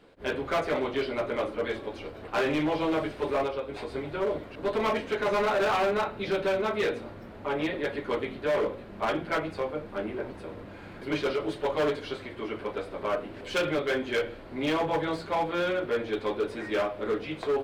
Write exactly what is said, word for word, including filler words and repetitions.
Edukacja młodzieży na temat zdrowia jest potrzebna, ale nie może ona być podlana żadnym stosem ideologicznym, bo to ma być przekazana realna i rzetelna wiedza, a nie jakiekolwiek ideologie, ani prawicowe, ani lewicowe. Myślę, że uspokoi tych wszystkich, którzy protestowali. Przedmiot będzie nieobowiązkowy, będzie to decyzja rodziców.